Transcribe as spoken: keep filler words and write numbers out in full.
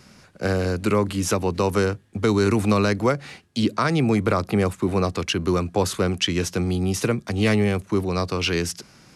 e, drogi zawodowe były równoległe i ani mój brat nie miał wpływu na to, czy byłem posłem, czy jestem ministrem, ani ja nie miałem wpływu na to, że jest